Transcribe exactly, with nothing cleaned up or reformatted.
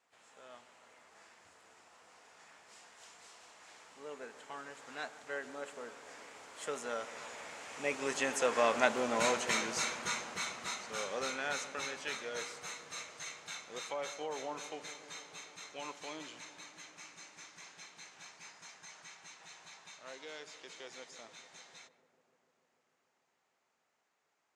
So a little bit of tarnish, but not very much, where it shows a negligence of uh, not doing the oil changes. So other than that, that's pretty much it, guys. The five four, wonderful, wonderful engine. All right, guys. Catch you guys next time.